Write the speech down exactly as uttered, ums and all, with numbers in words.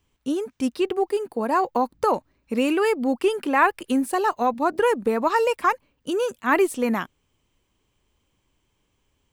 ᱤᱧ ticket booking ᱠᱚᱨᱟᱣ ᱚᱠᱛᱚ ᱨᱮᱞᱳᱭᱮ ᱵᱩᱠᱤᱝ ᱠᱞᱟᱨᱠ ᱤᱧ ᱥᱟᱞᱟᱜ ᱚᱵᱷᱚᱫᱨᱚᱭ ᱵᱮᱣᱦᱟᱨ ᱞᱮᱠᱷᱟᱱ ᱤᱧᱤᱧ ᱟᱹᱲᱤᱥ ᱞᱮᱱᱟ ᱾